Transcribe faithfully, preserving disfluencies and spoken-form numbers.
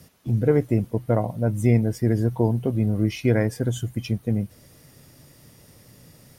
In breve tempo, però, l'azienda si rese conto di non riuscire a essere sufficientemente